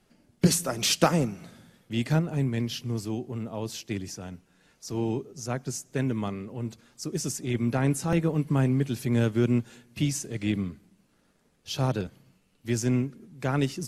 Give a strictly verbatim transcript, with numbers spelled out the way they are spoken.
bist ein Stein. Wie kann ein Mensch nur so unausstehlich sein? So sagt es Dendemann und so ist es eben. Dein Zeige und mein Mittelfinger würden Peace ergeben. Schade, wir sind gar nicht